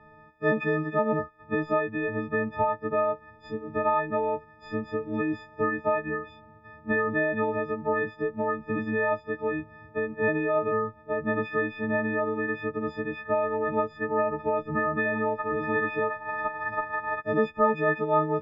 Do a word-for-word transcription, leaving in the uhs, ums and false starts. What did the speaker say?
Entering the government, this idea has been talked about, that I know of, since at least thirty-five years. Mayor Emanuel has embraced it more enthusiastically than any other administration, any other leadership in the city of Chicago, and let's give a round of applause to Mayor Emanuel for his leadership. And this project, along with